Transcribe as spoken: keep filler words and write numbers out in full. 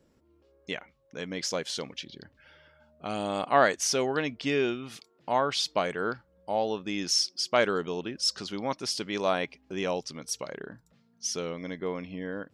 yeah, it makes life so much easier. Uh, all right, so we're going to give our spider all of these spider abilities because we want this to be like the ultimate spider. So I'm going to go in here